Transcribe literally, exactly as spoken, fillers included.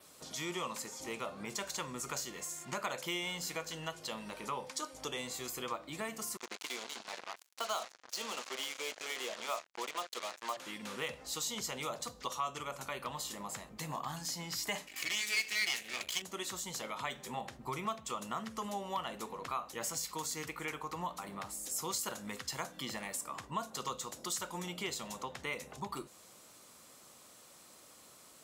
重量の設定がめちゃくちゃ難しいです。だから敬遠しがちになっちゃうんだけど、ちょっと練習すれば意外とすぐできるようになります。ただジムのフリーウェイトエリアにはゴリマッチョが集まっているので、初心者にはちょっとハードルが高いかもしれません。でも安心して、フリーウェイトエリアには筋トレ初心者が入ってもゴリマッチョは何とも思わないどころか優しく教えてくれることもあります。そうしたらめっちゃラッキーじゃないですか。マッチョとちょっとしたコミュニケーションをとって、僕